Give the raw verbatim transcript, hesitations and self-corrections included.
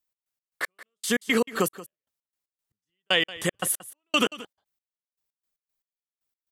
主義こそ時代を照らすものだ。